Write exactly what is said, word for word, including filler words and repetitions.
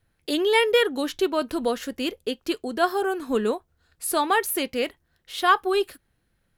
ইংল্যান্ডের গোষ্ঠীবদ্ধ বসতির একটি উদাহরণ হল সমারসেটের শাপউইক।